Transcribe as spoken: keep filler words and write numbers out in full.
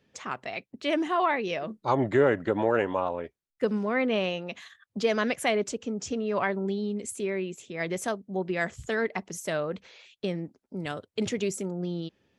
topic. Jim, how are you? I'm good. Good morning, Molly. Good morning. Jim, I'm excited to continue our lean series here. This will be our third episode in, you know, introducing lean